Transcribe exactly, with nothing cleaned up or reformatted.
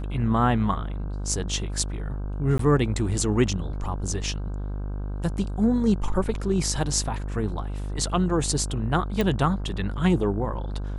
in my mind," said Shakespeare, reverting to his original proposition, "that the only perfectly satisfactory life is under a system not yet adopted in either world,